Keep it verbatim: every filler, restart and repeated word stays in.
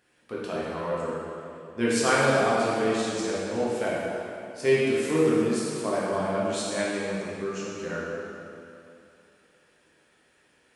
But, however, their silent observations had no effect, save to further mystify my understanding of the Persian character.